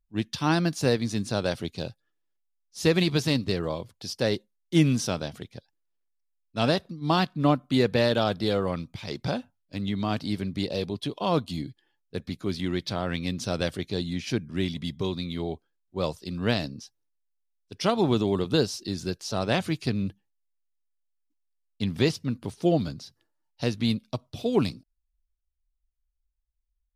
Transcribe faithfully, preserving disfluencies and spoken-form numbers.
retirement savings in South Africa, seventy percent thereof to stay in South Africa. Now, that might not be a bad idea on paper, and you might even be able to argue that because you're retiring in South Africa, you should really be building your wealth in rands. The trouble with all of this is that South African investment performance has been appalling